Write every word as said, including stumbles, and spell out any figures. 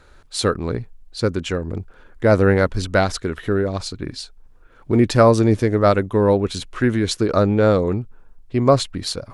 "Certainly," said the German, gathering up his basket of curiosities. "When he tells anything about a girl which is previously unknown, he must be so."